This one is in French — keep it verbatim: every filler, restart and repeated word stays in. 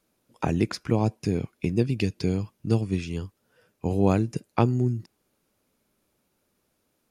à l'explorateur et navigateur norvégien Roald Amundsen.